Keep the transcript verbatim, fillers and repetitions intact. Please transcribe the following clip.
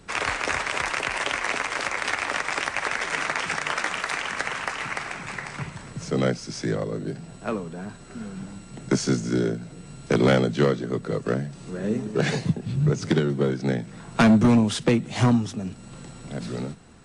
So nice to see all of you. Hello, Don. This is the Atlanta, Georgia hookup, right? Right. Let's get everybody's name. I'm Bruno Spate Helmsman. Hi, Bruno.